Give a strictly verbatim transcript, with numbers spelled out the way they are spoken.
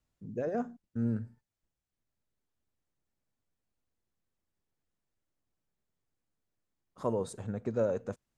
بداية. امم خلاص احنا كده اتفقنا.